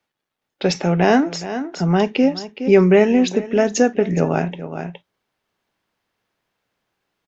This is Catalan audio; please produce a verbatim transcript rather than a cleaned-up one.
Restaurants, hamaques i ombrel·les de platja per llogar.